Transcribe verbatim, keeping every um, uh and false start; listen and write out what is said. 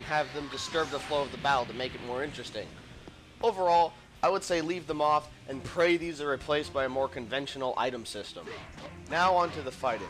have them disturb the flow of the battle to make it more interesting. Overall, I would say leave them off and pray these are replaced by a more conventional item system. Now on to the fighting.